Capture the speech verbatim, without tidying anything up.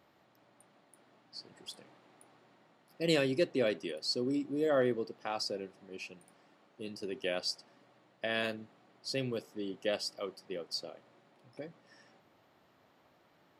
It's interesting. Anyhow, you get the idea. So we, we are able to pass that information into the guest, and same with the guest out to the outside. Okay.